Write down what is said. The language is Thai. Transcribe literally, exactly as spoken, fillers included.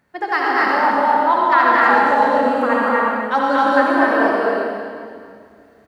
ไม่ต้องการขนาดป้องกันนะเอาเงินเอาเงินที่มันเลย